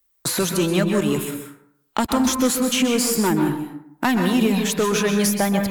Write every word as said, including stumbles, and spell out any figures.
Суждение Гурьев. О том, что случилось с нами. О мире, что уже не станет